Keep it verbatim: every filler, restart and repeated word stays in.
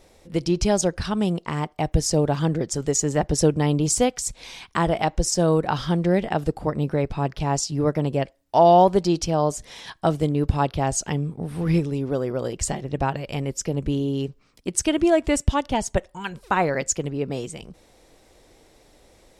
The details are coming at episode one hundred. So this is episode ninety-six. At episode one hundred of the Courtney Gray podcast, you are going to get all the details of the new podcast. I'm really, really, really excited about it. And it's going to be, it's going to be like this podcast, but on fire. It's going to be amazing.